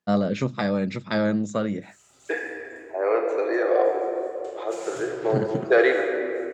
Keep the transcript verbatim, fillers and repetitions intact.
لا لا، شوف حيوان، شوف حيوان صريح. حيوان سريع، حاسس الريتم موجود تقريبًا.